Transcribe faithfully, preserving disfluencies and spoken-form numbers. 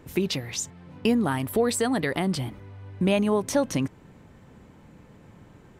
Features: inline four-cylinder engine, manual tilting,